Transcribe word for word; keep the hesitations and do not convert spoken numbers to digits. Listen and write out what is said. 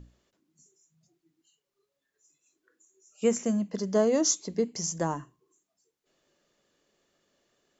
если не передаешь тебе пизда